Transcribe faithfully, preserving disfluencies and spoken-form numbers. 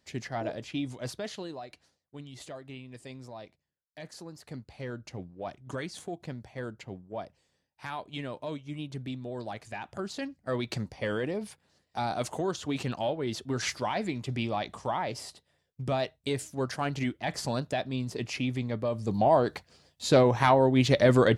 to try to achieve, especially like when you start getting into things like excellence compared to what? Graceful compared to what? How, you know, oh, you need to be more like that person? Are we comparative? Uh, of course, we can always, we're striving to be like Christ, but if we're trying to do excellent, that means achieving above the mark. So how are we to ever